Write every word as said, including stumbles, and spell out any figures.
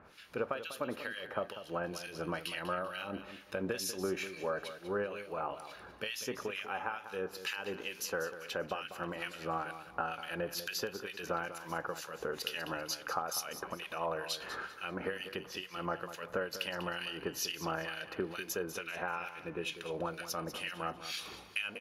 But if I just want to carry a couple of lenses and my camera around, then this solution works really well. Basically, I have this padded insert, which I bought from Amazon, uh, and it's specifically designed for Micro Four Thirds cameras. It costs like twenty dollars. Um, here you can see my Micro Four Thirds camera. You can see my uh, two lenses that I have in addition to the one that's on the camera. And